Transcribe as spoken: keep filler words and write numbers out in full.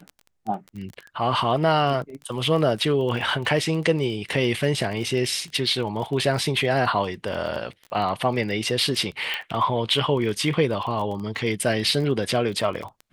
啊。嗯，好好，那 OK，怎么说呢？就很开心跟你可以分享一些兴就是我们互相兴趣爱好的啊、方面的一些事情，然后之后有机会的话，我们可以再深入的交流交流。